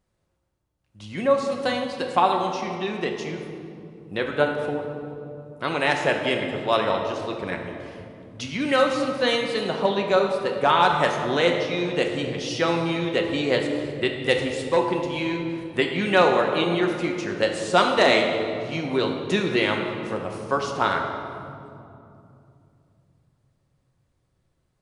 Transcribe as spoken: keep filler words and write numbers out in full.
Do you know some things that Father wants you to do that you've never done before? I'm going to ask that again because a lot of y'all are just looking at me. Do you know some things in the Holy Ghost that God has led you, that He has shown you, that He has that, that He's spoken to you, that you know are in your future, that someday you will do them for the first time?